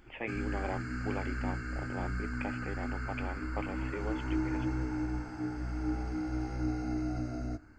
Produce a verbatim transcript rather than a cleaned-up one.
Seguí una gran popularitat en l'àmbit castellanoparlant per les seues primeres obres.